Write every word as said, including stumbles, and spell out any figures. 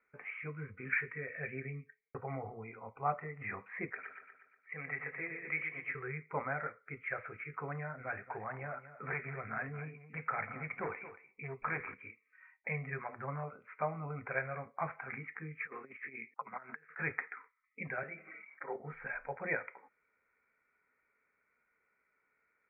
щоб збільшити рівень допомогової оплати Job Seekers. сімдесятирічний чоловік помер під час очікування на лікування в регіональній лікарні Вікторії і у крикеті. Ендрю Макдоналд став новим тренером австралійської чоловічої команди з крикету. І далі про усе по порядку.